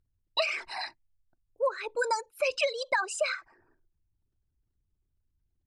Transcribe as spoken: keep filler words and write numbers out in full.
我还不能在这里倒下。